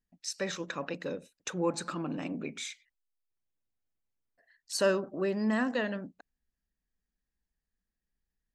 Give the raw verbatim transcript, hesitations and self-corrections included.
special topic of Towards a Common Language. So we're now going to